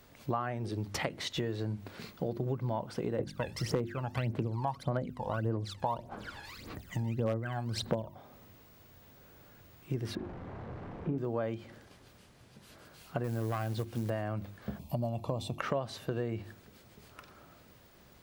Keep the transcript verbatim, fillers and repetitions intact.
lines and textures and all the wood marks that you'd expect to see. If you want to paint a little knot on it, you put like a little spot and you go around the spot. Either, either way, adding the lines up and down, and then of course across for the